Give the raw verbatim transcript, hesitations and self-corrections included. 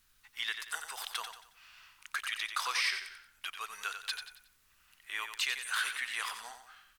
Il est important que tu décroches de bonnes notes et obtiennes régulièrement